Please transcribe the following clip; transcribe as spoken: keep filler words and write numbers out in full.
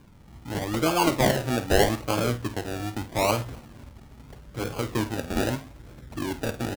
Now, you don't want to golf in the bottom corner because of the car. It has to go to the bottom. So you're definitely